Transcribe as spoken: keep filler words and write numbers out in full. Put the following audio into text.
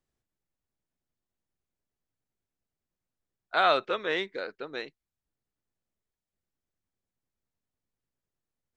Ah, eu também, cara, também.